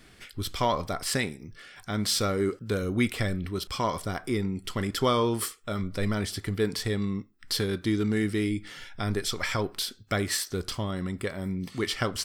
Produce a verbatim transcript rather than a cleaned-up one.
was part of that scene. And so The Weeknd was part of that in twenty twelve. Um, they managed to convince him to do the movie, and it sort of helped base the time and get and which helps